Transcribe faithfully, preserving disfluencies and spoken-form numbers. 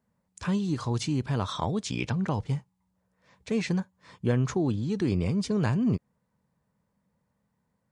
他一口气拍了好几张照片。这时呢，远处一对年轻男女